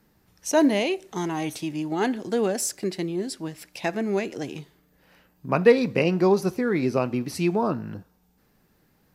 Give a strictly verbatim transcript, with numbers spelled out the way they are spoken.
Sunday on I T V one, Lewis continues with Kevin Whately. Monday, Bang Goes the Theory is on B B C One.